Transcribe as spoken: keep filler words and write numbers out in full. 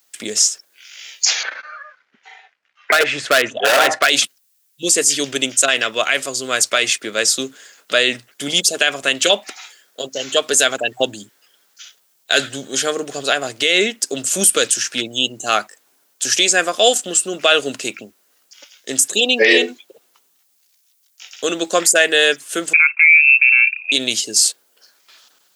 spielst. Beispielsweise, ja. also als Beispiel. Muss jetzt nicht unbedingt sein, aber einfach so mal als Beispiel, weißt du? Weil du liebst halt einfach deinen Job und dein Job ist einfach dein Hobby. Also du, schau mal, du bekommst einfach Geld, um Fußball zu spielen, jeden Tag. Du stehst einfach auf, musst nur einen Ball rumkicken. Ins Training hey. gehen und du bekommst deine fünfhundert ähnliches.